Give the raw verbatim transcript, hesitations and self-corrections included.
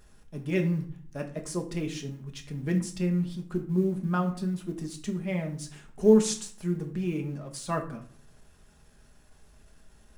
Again, that exultation, which convinced him he could move mountains with his two hands, coursed through the being of Sarka.